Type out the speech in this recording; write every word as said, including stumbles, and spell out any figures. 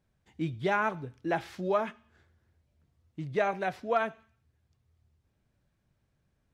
Ils gardent la foi. Ils gardent la foi.